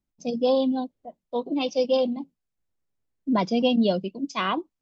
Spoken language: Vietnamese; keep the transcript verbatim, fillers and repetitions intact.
Chơi game thôi, tôi cũng hay chơi game đấy, mà chơi game nhiều thì cũng chán.